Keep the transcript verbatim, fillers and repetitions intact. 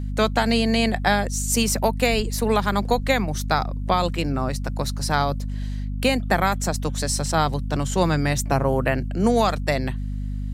Tota niin, niin äh, siis okei, sullahan on kokemusta palkinnoista, koska sä oot kenttäratsastuksessa saavuttanut Suomen mestaruuden nuorten